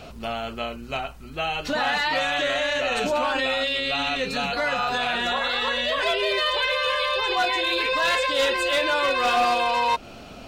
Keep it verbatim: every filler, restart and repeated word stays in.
La la la la. Plastic twenty. It's his birthday. twenty Plaskets in a row.